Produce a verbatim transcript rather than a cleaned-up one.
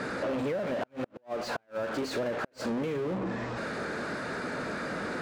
And here I'm in, I'm in the blogs hierarchy, so when I press new,